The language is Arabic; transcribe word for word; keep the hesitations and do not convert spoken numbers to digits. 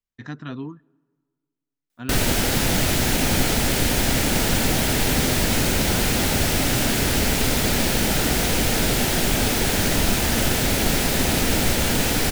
الدكاترة دول قال لك